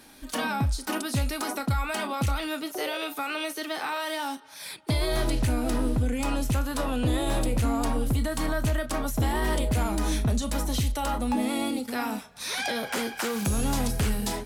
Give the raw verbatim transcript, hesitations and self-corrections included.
C'è troppa gente in questa camera vuota, il mio pensiero mi fa, non mi serve aria. Nevica, vorrei un'estate dove nevica. Fidati, la terra è proprio sferica. Mangio pasta asciutta la domenica. E ho detto buonanotte,